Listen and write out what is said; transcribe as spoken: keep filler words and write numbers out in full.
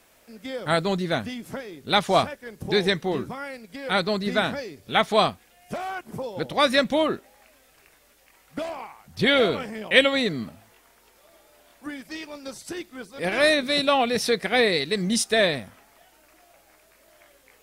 Un don divin. La foi. Deuxième pôle. Un don divin. La foi. Le troisième pôle. Dieu, Elohim. Révélant les secrets, les mystères.